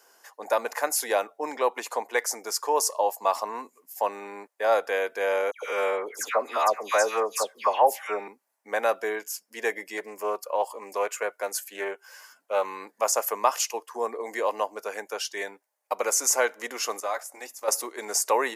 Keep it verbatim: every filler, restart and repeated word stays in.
Und damit kannst du ja einen unglaublich komplexen Diskurs aufmachen von ja der der äh, gesamten Art und Weise, was überhaupt für ein Männerbild wiedergegeben wird, auch im Deutschrap ganz viel, ähm, was da für Machtstrukturen irgendwie auch noch mit dahinter stehen. Aber das ist halt, wie du schon sagst, nichts, was du in eine Story